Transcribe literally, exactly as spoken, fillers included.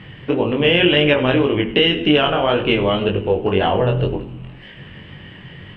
இதுக்கு ஒன்றுமே இல்லைங்கிற மாதிரி ஒரு விட்டேத்தியான வாழ்க்கையை வாழ்ந்துட்டு போகக்கூடிய அவலத்தை கொடுக்கும்.